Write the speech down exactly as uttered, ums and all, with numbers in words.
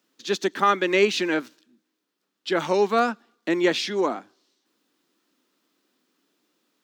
It's just a combination of Jehovah and Yeshua.